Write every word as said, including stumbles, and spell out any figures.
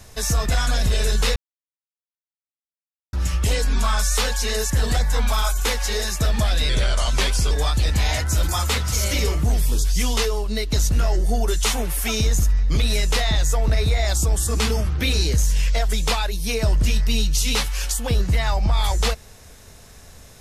So down I hit a dip, hitting my switches, collecting my bitches, the money that I make so I can add to my riches. Still ruthless, you little niggas know who the truth is. Me and Daz on they ass on some new biz. Everybody yell D B G, swing down my way.